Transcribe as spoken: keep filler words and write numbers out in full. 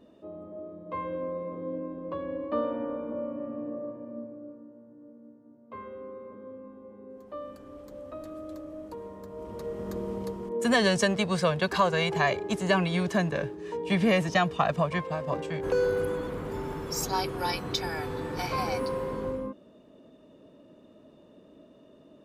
真的人生地不熟，你就靠着一台一直让你 U turn 的 G P S 这样跑来跑去，跑来跑去。Slight right turn ahead.